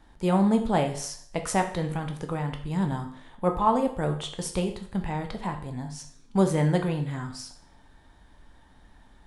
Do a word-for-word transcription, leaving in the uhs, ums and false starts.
the only place, except in front of the grand piano, where Polly approached a state of comparative happiness, was in the greenhouse.